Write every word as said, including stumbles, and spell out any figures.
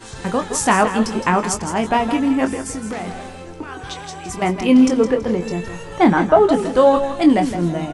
I got the sow into the outer sty by giving her bits of bread. While the Chickadee went in to look at the litter. Then I bolted the door and left them there.